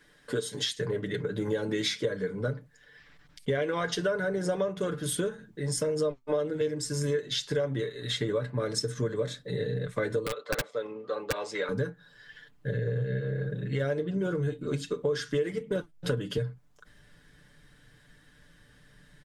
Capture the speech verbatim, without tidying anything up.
Bakıyorsun işte ne bileyim dünyanın değişik yerlerinden. Yani o açıdan hani zaman törpüsü, insan zamanını verimsizleştiren bir şey var. Maalesef rolü var. E, faydalı taraflarından daha ziyade. E, Yani bilmiyorum, hiç hoş bir yere gitmiyor tabii ki.